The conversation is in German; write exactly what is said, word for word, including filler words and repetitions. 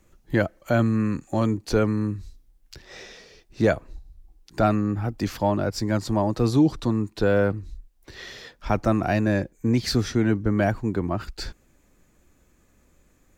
Ja, ähm, und ähm, ja, dann hat die Frauenärztin ganz normal untersucht und äh, hat dann eine nicht so schöne Bemerkung gemacht.